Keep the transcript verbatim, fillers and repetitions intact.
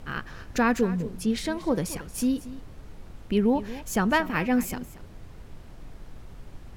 啊，抓住母鸡身后的小鸡，比如想办法让小